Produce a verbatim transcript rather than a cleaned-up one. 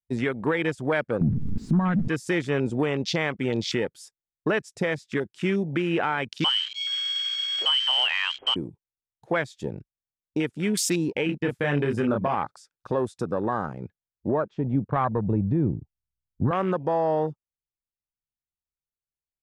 is your greatest weapon. Smart decisions win championships. Let's test your Q B I Q. Question. If you see eight defenders in the box, close to the line, what should you probably do? Run the ball,